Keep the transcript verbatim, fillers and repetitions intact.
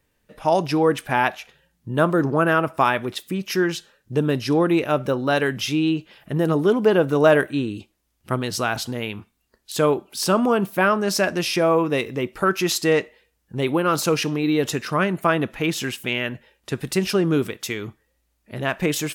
Paul George patch, numbered one out of five, which features the majority of the letter G and then a little bit of the letter E from his last name. So someone found this at the show, they they purchased it, and they went on social media to try and find a Pacers fan to potentially move it to. And that Pacers